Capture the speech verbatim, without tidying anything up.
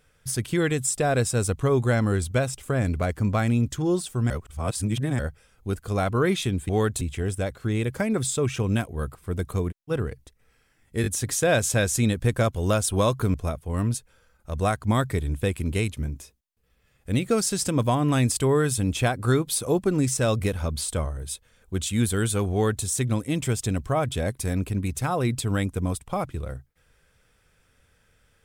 secured its status as a programmer's best friend by combining tools for with collaboration for teachers that create a kind of social network for the code literate. Its success has seen it pick up less welcome platforms, a black market in fake engagement. An ecosystem of online stores and chat groups openly sell GitHub stars, which users award to signal interest in a project and can be tallied to rank the most popular.